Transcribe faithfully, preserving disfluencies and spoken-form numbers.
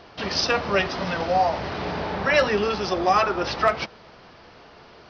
separates from their wall. It really loses a lot of the structure.